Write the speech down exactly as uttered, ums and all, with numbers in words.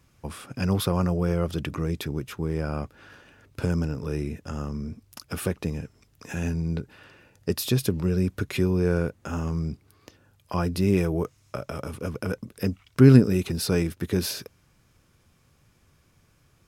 and also unaware of the degree to which we are permanently um, affecting it. And it's just a really peculiar um, idea, of, of, of, and brilliantly conceived, because